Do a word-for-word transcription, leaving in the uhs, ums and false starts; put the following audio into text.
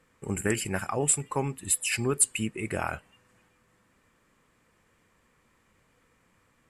Und welche nach außen kommt, ist schnurzpiepegal.